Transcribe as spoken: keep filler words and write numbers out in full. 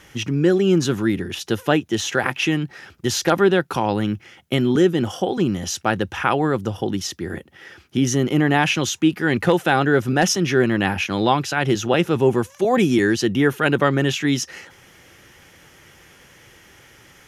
millions of readers to fight distraction, discover their calling, and live in holiness by the power of the Holy Spirit. He's an international speaker and co-founder of Messenger International, alongside his wife of over forty years, a dear friend of our ministries,